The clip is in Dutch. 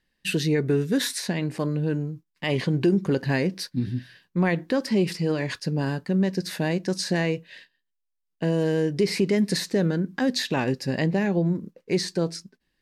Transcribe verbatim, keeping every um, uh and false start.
zozeer bewust zijn van hun eigendunkelijkheid. Mm-hmm. Maar dat heeft heel erg te maken met het feit dat zij uh, dissidente stemmen uitsluiten. En daarom is dat